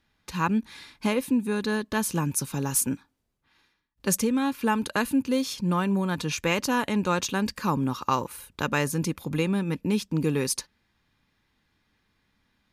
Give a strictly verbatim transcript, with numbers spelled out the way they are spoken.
haben, helfen würde, das Land zu verlassen. Das Thema flammt öffentlich neun Monate später in Deutschland kaum noch auf. Dabei sind die Probleme mitnichten gelöst.